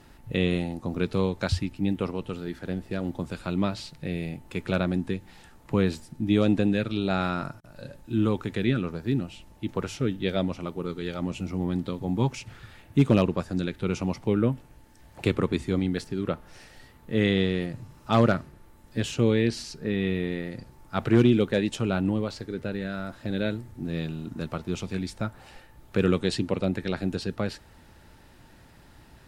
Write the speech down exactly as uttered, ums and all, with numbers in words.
eh, en concreto casi quinientos votos de diferencia, un concejal más, eh, que claramente pues dio a entender la, lo que querían los vecinos. Y por eso llegamos al acuerdo que llegamos en su momento con Vox y con la agrupación de electores Somos Pueblo, que propició mi investidura. Eh, ahora, eso es eh, a priori lo que ha dicho la nueva secretaria general del, del Partido Socialista, pero lo que es importante que la gente sepa es